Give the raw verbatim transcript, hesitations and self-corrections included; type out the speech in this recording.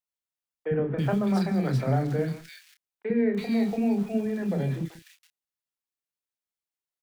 Pero pensando más en el restaurante, ¿qué, cómo, cómo, cómo vienen para ti?